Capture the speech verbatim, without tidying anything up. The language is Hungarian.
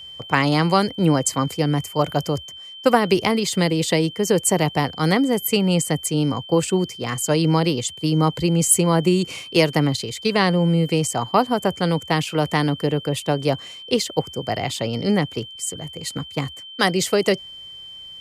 A pályán nyolcvan filmet forgatott. További elismerései között szerepel a Nemzetszínésze cím, a Kossuth, Jászai Mari és Prima Primissima díj, érdemes és kiváló művész, a Halhatatlanok Társulatának örökös tagja, és október elsején ünnepli születésnapját. Már is folytatjuk.